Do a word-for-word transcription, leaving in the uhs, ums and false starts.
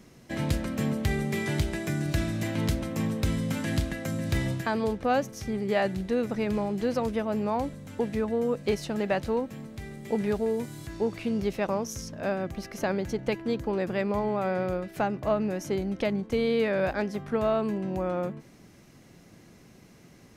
À mon poste, il y a deux, vraiment deux environnements, au bureau et sur les bateaux. Au bureau, aucune différence, euh, puisque c'est un métier technique, on est vraiment euh, femme-homme, c'est une qualité, euh, un diplôme ou... Euh